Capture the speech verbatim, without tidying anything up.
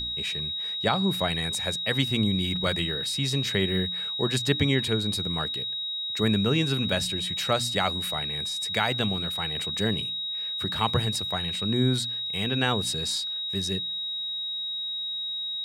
Yahoo Finance has everything you need, whether you're a seasoned trader or just dipping your toes into the market. Join the millions of investors who trust Yahoo Finance to guide them on their financial journey. For comprehensive financial news and analysis, visit